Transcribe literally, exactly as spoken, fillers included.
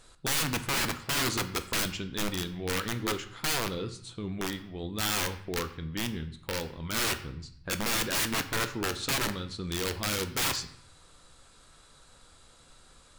Long before the close of the French and Indian War, English colonists, whom we will now, for convenience, call Americans, had made agricultural settlements in the Ohio Basin.